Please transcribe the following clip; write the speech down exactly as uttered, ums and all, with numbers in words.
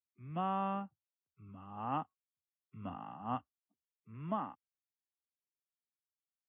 ま、ま、ま、ま。